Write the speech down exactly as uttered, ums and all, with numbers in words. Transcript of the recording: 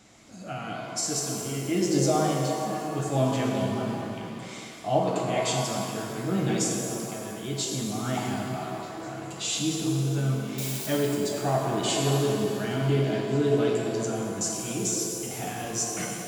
uh, system is designed with longevity in mind. All the connections on here are really nicely put together. The H D M I have uh, like a sheath over them. Everything's properly shielded and grounded. I really like the design of this case. It has